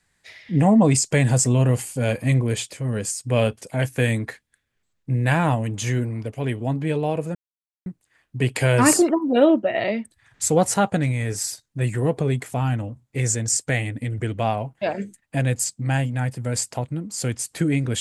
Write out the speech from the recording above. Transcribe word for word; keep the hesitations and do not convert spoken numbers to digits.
Normally, Spain has a lot of uh, English tourists, but I think now in June there probably won't be a lot of them I because think there will be. so what's happening is the Europa League final is in Spain in Bilbao Yeah. and it's Man United versus Tottenham, so it's two English